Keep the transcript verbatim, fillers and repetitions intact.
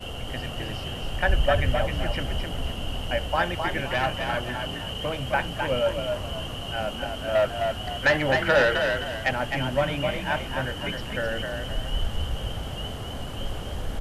Because, it, because it's, it's kind of bugging me. I finally figured it out, and I was going back to a uh, uh, manual curve, and I've been running an afterburner fixed curve